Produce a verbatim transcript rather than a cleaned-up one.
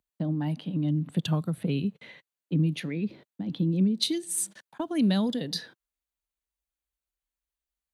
filmmaking and photography, imagery, making images, probably melded.